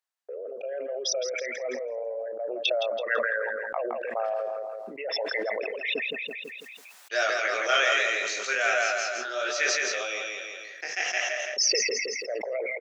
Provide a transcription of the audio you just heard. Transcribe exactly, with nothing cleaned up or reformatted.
Pero bueno, también me gusta de vez en cuando en la ducha ponerme algún tema viejo que llamo yo. Claro, recordar eh, si fueras un adolescente hoy. Sí, sí, sí, tal cual.